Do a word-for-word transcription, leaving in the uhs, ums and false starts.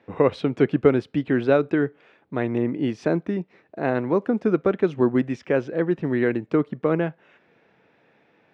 Awesome to keep on the speakers out there. My name is Santi, and welcome to the podcast where we discuss everything regarding Toki Pona.